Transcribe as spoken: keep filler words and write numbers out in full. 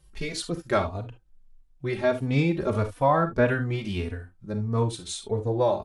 peace with God, we have need of a far better mediator than Moses or the law.